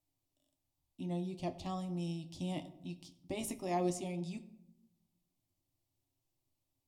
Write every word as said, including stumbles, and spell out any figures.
you know, you kept telling me you can't, you basically I was hearing you